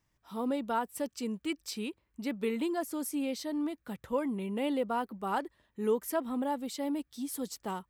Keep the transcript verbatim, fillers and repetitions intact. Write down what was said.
हम एहि बातसँ चिन्तित छी जे बिल्डिंग एसोसिएशनमे कठोर निर्णय लेबाक बाद लोकसभ हमरा विषयमे की सोचताह।